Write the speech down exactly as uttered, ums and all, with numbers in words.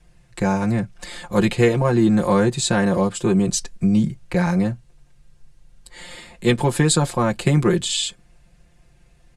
gange, og det kameralignende øjedesign er opstået mindst ni gange. En professor fra Cambridge